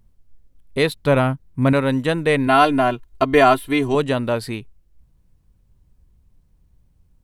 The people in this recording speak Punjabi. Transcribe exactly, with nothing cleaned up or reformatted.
ਇਸ ਤਰ੍ਹਾਂ ਮਨੋਰੰਜਨ ਦੇ ਨਾਲ ਨਾਲ ਅਭਿਆਸ ਵੀ ਹੋ ਜਾਂਦਾ ਸੀ.